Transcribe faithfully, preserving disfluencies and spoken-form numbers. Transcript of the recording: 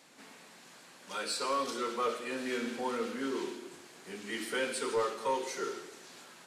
My songs are about the Indian point of view in defense of our culture,